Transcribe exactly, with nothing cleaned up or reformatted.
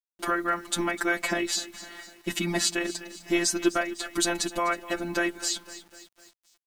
programme to make their case. If you missed it, here's the debate presented by Evan Davis.